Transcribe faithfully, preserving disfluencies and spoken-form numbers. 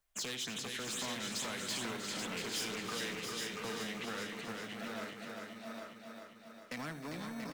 Station's the first song on side two. It's a great, great, great, great, great, great. Am I wrong?